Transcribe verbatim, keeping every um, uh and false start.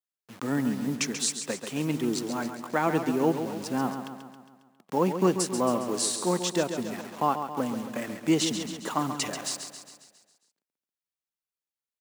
Burning interests that came into his life crowded the old ones out. Boyhood's love was scorched up in that hot flame of ambition and contest.